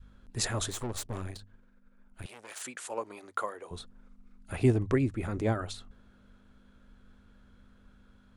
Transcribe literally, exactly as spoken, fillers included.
This house is full of spies. I hear their feet follow me in the corridors. I hear them breathe behind the arras.